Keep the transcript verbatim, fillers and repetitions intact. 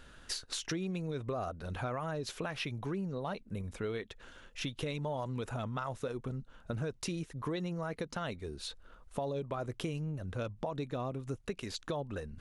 Streaming with blood and her eyes flashing green lightning through it, she came on with her mouth open and her teeth grinning like a tiger's, followed by the king and her bodyguard of the thickest goblin.